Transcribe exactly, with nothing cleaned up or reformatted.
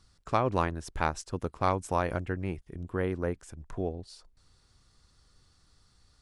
Cloud line is passed till the clouds lie underneath in gray lakes and pools.